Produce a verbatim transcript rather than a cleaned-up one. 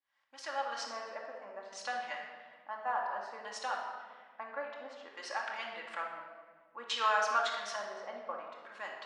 Mister Lovelace knows everything that is done here, and that as soon as done, and great mischief is apprehended from him, which you are as much concerned as anybody to prevent.